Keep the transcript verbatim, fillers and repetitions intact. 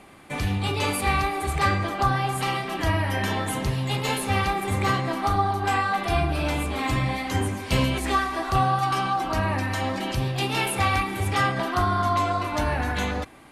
In his hands he's got the boys and girls. In his hands he's got the whole world in his hands. He's got the whole world. In his hands he's got the whole world.